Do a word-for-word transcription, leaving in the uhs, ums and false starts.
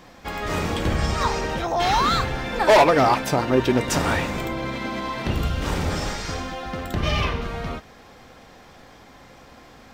Oh, look at that damage in a tie.